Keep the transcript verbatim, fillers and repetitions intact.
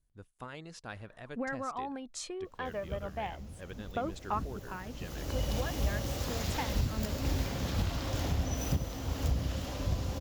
The finest I have ever Where tested. Where were only two other little other beds, evidently both Mister occupied, Porter, with one nurse to attend on the